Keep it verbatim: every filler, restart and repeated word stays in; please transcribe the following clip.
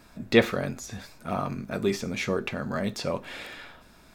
difference, um, at least in the short term, right? So